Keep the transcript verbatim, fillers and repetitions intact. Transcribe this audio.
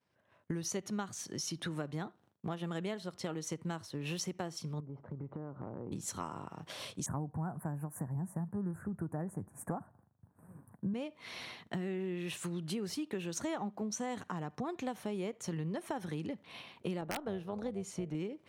Le sept mars, si tout va bien. Moi, j'aimerais bien le sortir le sept mars. Je sais pas si mon distributeur, euh, il sera, il sera au point. Enfin, j'en sais rien. C'est un peu le flou total, cette histoire. Mais euh, je vous dis aussi que je serai en concert à la Pointe Lafayette le neuf avril. Et là-bas, bah, je vendrai des C D.